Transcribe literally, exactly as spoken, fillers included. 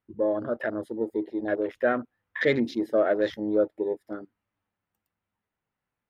با آنها تناسب فکری نداشتم، خیلی چیزها ازشون یاد گرفتم.